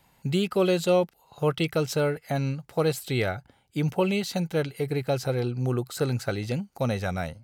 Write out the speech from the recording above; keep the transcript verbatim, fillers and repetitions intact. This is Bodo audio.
The college of horticulture and फरेस्ट्रीआ इम्फलनि central एग्रिकालसारेल मुलुग सोलोंसालिजों गनायजानाय।